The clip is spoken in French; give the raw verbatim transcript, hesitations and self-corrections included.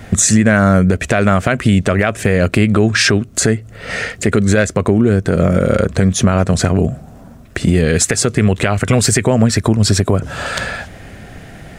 Tu lis dans l'hôpital d'enfants, puis il te regarde et fait « OK, go, shoot », tu sais. Tu écoutes, c'est pas cool, t'as, t'as une tumeur à ton cerveau. Puis euh, c'était ça tes mots de cœur. Fait que là, on sait c'est quoi, au moins c'est cool, on sait c'est quoi.